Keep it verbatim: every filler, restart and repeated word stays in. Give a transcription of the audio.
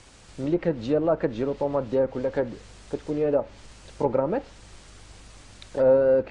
ملي كتجي يلاه كتجي لوطومات ديالك ولا كتكوني هذا بروغرامات